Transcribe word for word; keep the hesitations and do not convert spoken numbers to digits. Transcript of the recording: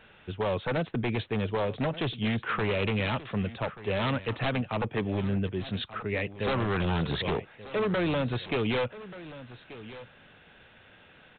as well. So that's the biggest thing as well. It's not just you creating out from the top down. It's having other people within the business create their. Everybody learns a skill. Everybody learns a skill. You're